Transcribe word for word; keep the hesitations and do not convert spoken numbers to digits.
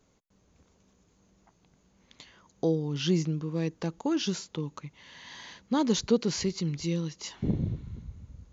О, жизнь бывает такой жестокой. Надо что-то с этим делать.